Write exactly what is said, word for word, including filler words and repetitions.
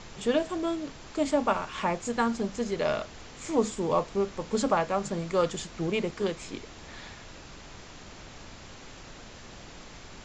我觉得他们更像把孩子当成自己的附属，而不不不是把它当成一个就是独立的个体。